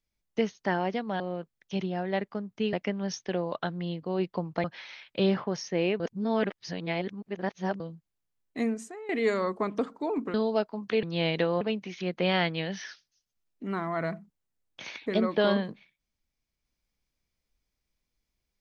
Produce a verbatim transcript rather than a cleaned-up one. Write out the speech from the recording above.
Te estaba llamando, quería hablar contigo, ya que nuestro amigo y compañero eh, José no soña el sábado, ¿En serio? ¿Cuántos cumple? no va a cumplir ñero, veintisiete años. Náguara, qué loco. Entonces,